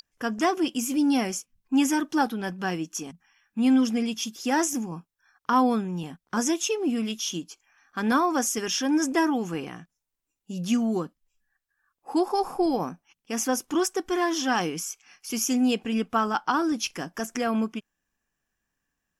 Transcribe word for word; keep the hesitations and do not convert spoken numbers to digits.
Когда вы, извиняюсь, мне зарплату надбавите? Мне нужно лечить язву? А он мне: а зачем ее лечить? Она у вас совершенно здоровая. Идиот! Хо-хо-хо! Я с вас просто поражаюсь. Все сильнее прилипала Аллочка к костлявому плечу.